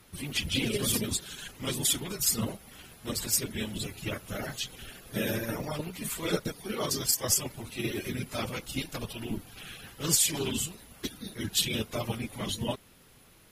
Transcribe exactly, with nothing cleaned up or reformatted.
vinte dias, mais ou menos. Mas na segunda edição, nós recebemos aqui à tarde é, um aluno que foi até curiosa a situação, porque ele estava aqui, estava todo ansioso, ele estava ali com as notas.